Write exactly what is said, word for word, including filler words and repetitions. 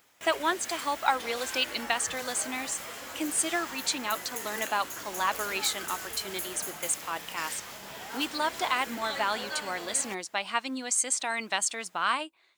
that wants to help our real estate investor listeners, consider reaching out to learn about collaboration opportunities with this podcast. We'd love to add more value to our listeners by having you assist our investors buy,